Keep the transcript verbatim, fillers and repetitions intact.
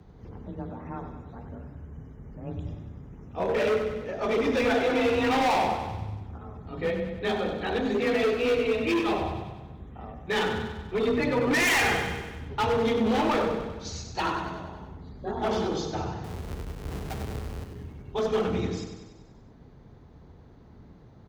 Think of a house, like a mansion. Okay, okay, you think about M A N R. Okay, now, now this is M A N N E R. Now, when you think of manner, I will give you one word: style. What's your style? What's going to be a style?